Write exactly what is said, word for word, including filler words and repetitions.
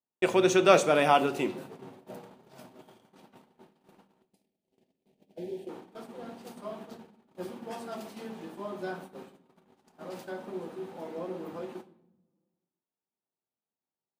خودشو داشت برای هر دو تیم.